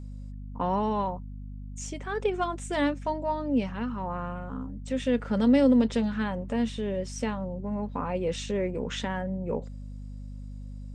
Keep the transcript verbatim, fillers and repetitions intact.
哦，其他地方自然风光也还好啊，就是可能没有那么震撼，但是像温哥华也是有山有